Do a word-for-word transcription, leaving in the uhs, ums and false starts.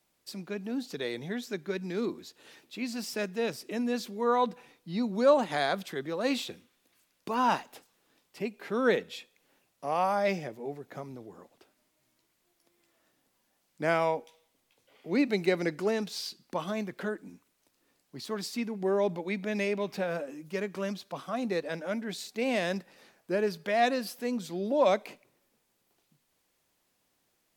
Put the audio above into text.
some good news today, and here's the good news. Jesus said this, in this world you will have tribulation, but take courage. I have overcome the world. Now, we've been given a glimpse behind the curtain. We sort of see the world, but we've been able to get a glimpse behind it and understand that as bad as things look,